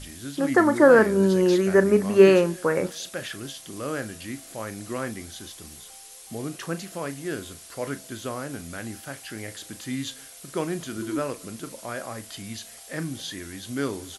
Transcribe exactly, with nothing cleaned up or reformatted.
Me gusta mucho dormir y dormir bien, pues. Specialist low-energy fine grinding systems. More than twenty-five years of product design and manufacturing expertise have gone into the development of I I T's M-series mills.